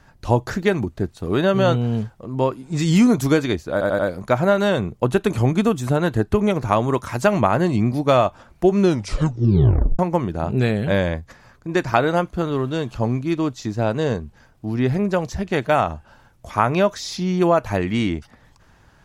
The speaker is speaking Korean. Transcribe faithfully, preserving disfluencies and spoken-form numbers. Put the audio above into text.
더 크게는 못했죠. 왜냐하면 음. 뭐 이제 이유는 두 가지가 있어요. 아, 아, 그러니까 하나는 어쨌든 경기도지사는 대통령 다음으로 가장 많은 인구가 뽑는 최고 선거입니다. 네. 네. 근데 다른 한편으로는 경기도지사는 우리 행정 체계가 광역시와 달리